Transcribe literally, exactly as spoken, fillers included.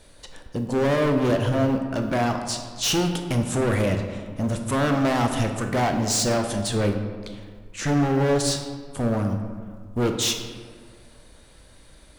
The glow yet hung about cheek and forehead, and the firm mouth had forgotten itself into a tremulous form, which